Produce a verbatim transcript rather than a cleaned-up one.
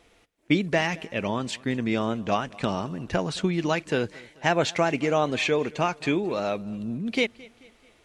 Feedback at on screen and beyond dot com, and tell us who you'd like to have us try to get on the show to talk to. Um, okay.